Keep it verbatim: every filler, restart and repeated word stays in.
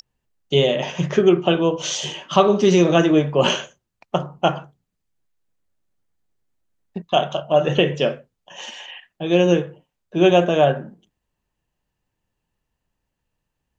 예, 그걸 팔고 한국 주식을 가지고 있고 다, 다, 다 내렸죠. 아, 그래서 그걸 갖다가